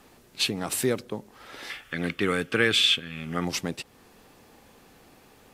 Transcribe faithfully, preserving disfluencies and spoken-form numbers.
sin acierto. En el tiro de tres eh, no hemos metido.